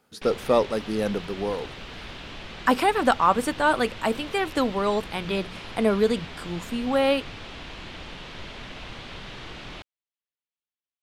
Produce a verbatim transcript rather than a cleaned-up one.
that felt like the end of the world. I kind of have the opposite thought. Like, I think that if the world ended in a really goofy way,